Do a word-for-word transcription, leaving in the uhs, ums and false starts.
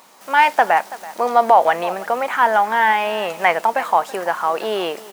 ไม่แต่แบบมึงมาบอกวันนี้มันก็ไม่ทันแล้วไงไหนจะต้องไปขอคิวจากเขาอีก